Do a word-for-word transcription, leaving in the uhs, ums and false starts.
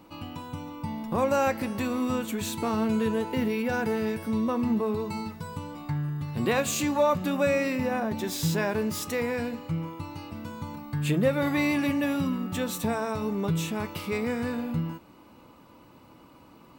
All I could do was respond in an idiotic mumble. And as she walked away, I just sat and stared. She never really knew just how much I cared.